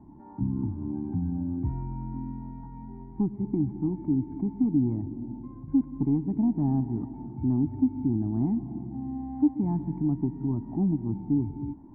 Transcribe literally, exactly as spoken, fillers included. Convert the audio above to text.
Você pensou que eu esqueceria. Surpresa agradável. Não esqueci, não é? Você acha que uma pessoa como você